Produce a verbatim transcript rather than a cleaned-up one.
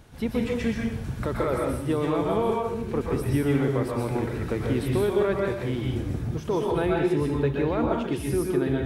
Типа чуть-чуть как раз сделаем обзор и протестируем и посмотрим, какие стоит брать, какие нет. Ну что, установили сегодня такие лампочки, ссылки на них